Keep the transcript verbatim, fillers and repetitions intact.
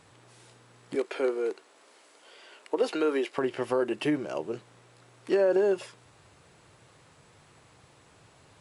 You pervert. Well, this movie is pretty perverted too, Melvin. Yeah, it is.